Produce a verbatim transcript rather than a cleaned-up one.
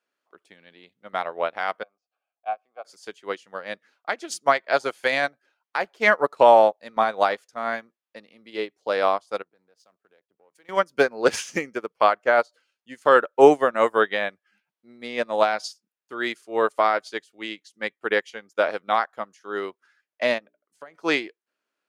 opportunity no matter what happens. I think that's the situation we're in. I just, Mike, as a fan, I can't recall in my lifetime an N B A playoffs that have been this unpredictable. If anyone's been listening to the podcast, you've heard over and over again me in the last three, four, five, six weeks make predictions that have not come true. And frankly,